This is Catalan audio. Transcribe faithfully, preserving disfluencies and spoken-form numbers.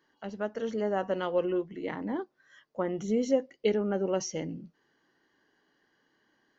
Es va traslladar de nou a Ljubljana quan Žižek era un adolescent.